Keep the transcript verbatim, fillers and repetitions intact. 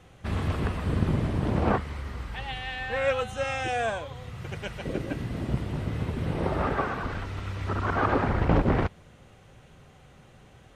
Hey, what's up?